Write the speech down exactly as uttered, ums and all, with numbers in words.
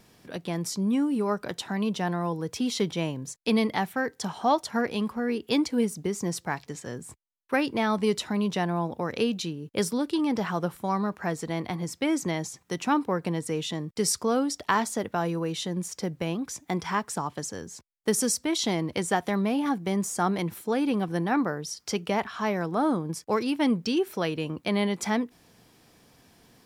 against New York Attorney General Letitia James in an effort to halt her inquiry into his business practices. Right now, the Attorney General, or A G, is looking into how the former president and his business, the Trump Organization, disclosed asset valuations to banks and tax offices. The suspicion is that there may have been some inflating of the numbers to get higher loans or even deflating in an attempt